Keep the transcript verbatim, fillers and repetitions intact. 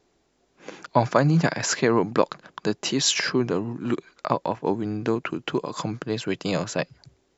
on finding their escape route blocked the thieves threw the loot out of A window to two accomplices waiting outside